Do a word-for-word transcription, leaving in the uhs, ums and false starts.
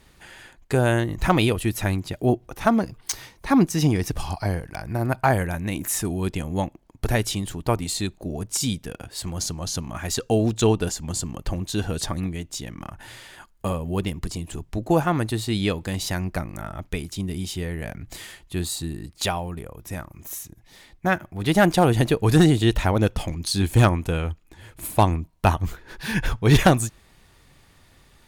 跟他们也有去参加，我他们他们之前有一次跑爱尔兰，那那爱尔兰那一次我有点忘不太清楚，到底是国际的什么什么什么，还是欧洲的什么什么同志合唱音乐节嘛？呃，我有点不清楚。不过他们就是也有跟香港啊、北京的一些人就是交流这样子。那我觉得这样交流下来，就我真的觉得台湾的同志非常的放荡，我这样子。